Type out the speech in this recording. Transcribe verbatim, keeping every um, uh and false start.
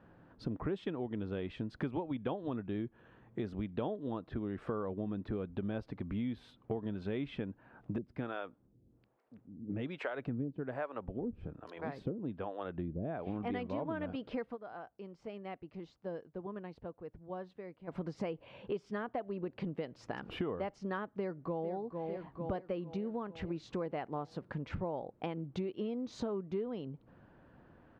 some Christian organizations, because what we don't want to do is we don't want to refer a woman to a domestic abuse organization that's going to maybe try to convince her to have an abortion. I mean, right. we certainly don't want to do that. We and I do want to be careful to, uh, in saying that, because the, the woman I spoke with was very careful to say it's not that we would convince them. Sure. That's not their goal, their goal, their goal but their they goal, do want goal. to restore that loss of control. And do, in so doing,